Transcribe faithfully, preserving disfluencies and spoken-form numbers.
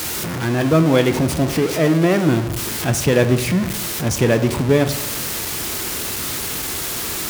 Un album où elle est confrontée elle-même à ce qu'elle a vécu, à ce qu'elle a découvert.